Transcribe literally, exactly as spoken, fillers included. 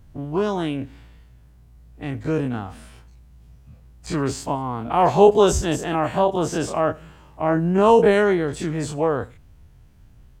willing and good enough to respond. Our hopelessness and our helplessness are, are no barrier to his work.